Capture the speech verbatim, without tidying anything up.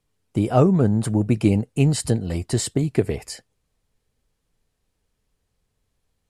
The omens will begin instantly to speak of it.